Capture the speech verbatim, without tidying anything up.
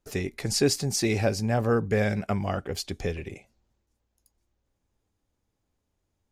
Consistency has never been a mark of stupidity.